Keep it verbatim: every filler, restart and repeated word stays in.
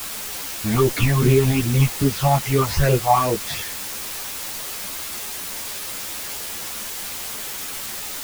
Look, you really need to sort yourself out.